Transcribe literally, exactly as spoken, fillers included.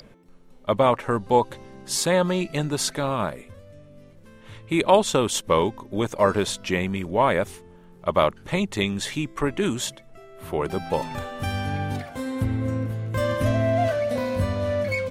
about her book Sammy in the Sky. He also spoke with artist Jamie Wyeth about paintings he produced for the book.